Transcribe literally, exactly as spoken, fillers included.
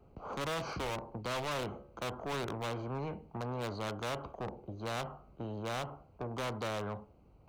Хорошо, давай какой возьми мне загадку, я и я угадаю.